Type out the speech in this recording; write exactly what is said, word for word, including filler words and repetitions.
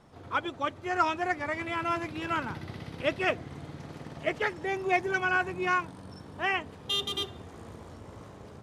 අපි කොච්චර හොඳට කරගෙන යනවද කියනවනම් එකෙක් එකෙක් ඩෙන්ගු ඇදිලා මලාද කියා ඈ